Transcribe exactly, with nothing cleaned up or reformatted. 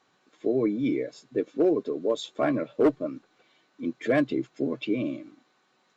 four years, the vault was finally opened in twenty fourteen.